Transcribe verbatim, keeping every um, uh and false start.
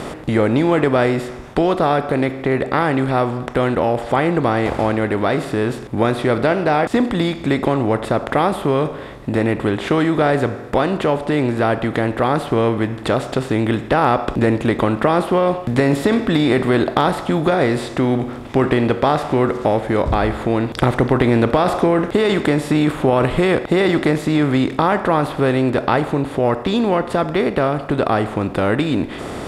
your newer device, both are connected and you have turned off Find My on your devices. Once you have done that, simply click on WhatsApp transfer. Then it will show you guys a bunch of things that you can transfer with just a single tap. Then click on transfer. Then simply it will ask you guys to put in the passcode of your iPhone. After putting in the passcode, here you can see for here here you can see we are transferring the iPhone fourteen WhatsApp data to the iPhone thirteen.